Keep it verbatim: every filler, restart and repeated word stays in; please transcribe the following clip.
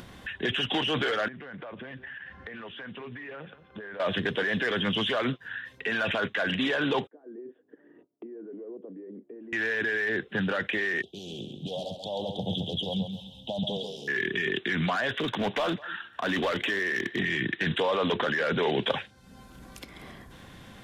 Estos cursos deberán implementarse en los centros días de la Secretaría de Integración Social, en las alcaldías locales, y desde luego también el I D R D tendrá que eh, llevar a cabo la capacitación tanto de eh, maestros como tal, al igual que eh, en todas las localidades de Bogotá.